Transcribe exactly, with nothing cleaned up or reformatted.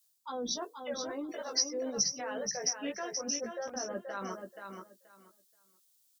El joc té una introducció inicial que explica el concepte de la trama.